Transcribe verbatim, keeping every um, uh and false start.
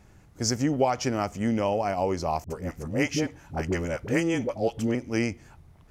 Because if you watch enough, you know I always offer information, I give an opinion, but ultimately